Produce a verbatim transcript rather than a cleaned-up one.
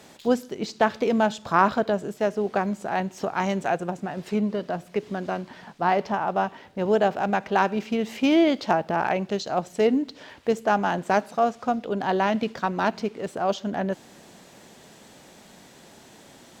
wusste, ich dachte immer, Sprache, das ist ja so ganz eins zu eins, also was man empfindet, das gibt man dann weiter, aber mir wurde auf einmal klar, wie viel Filter da eigentlich auch sind, bis da mal ein Satz rauskommt und allein die Grammatik ist auch schon eine